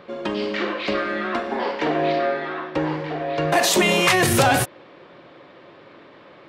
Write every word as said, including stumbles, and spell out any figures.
Catch me if I